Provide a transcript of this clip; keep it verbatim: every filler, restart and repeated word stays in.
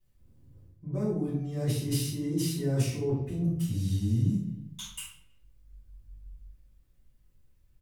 Báwo ni a ṣe ṣe ṣe aṣọ píǹkì yìí?